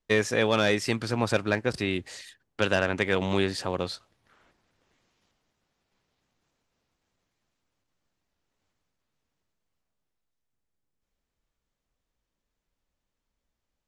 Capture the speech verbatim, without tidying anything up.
Es, eh, bueno, ahí sí empezamos a ser blancos y verdaderamente quedó muy sabroso.